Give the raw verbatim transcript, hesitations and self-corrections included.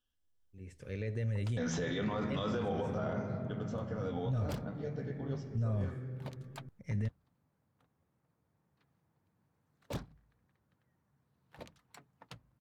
Listo, él es de En Medellín. serio, no es, no es de Entonces, Bogotá. Yo pensaba que era de Bogotá. no, Ah, fíjate qué curioso, no sabía. no, es de...